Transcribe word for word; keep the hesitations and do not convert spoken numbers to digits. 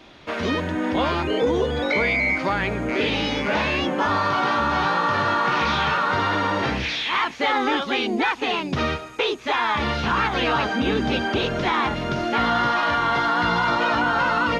Toot, honk, toot, cling, clang, bing, bang, bong. Absolutely nothing beats a Charlie Oy's music pizza song.